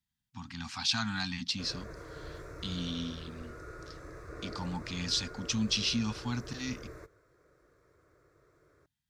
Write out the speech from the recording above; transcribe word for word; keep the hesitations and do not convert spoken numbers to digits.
porque lo fallaron al hechizo, y, y como que se escuchó un chillido fuerte